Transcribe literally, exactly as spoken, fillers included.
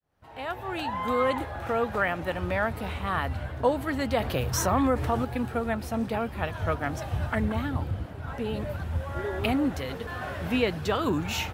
Every good program that America had over the decades, some Republican programs, some Democratic programs, are now being ended via DOGE.